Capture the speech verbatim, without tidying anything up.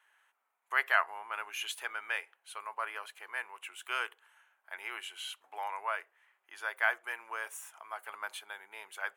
breakout room, and it was just him and me. So nobody else came in, which was good. And he was just blown away. He's like, I've been with, I'm not going to mention any names, I've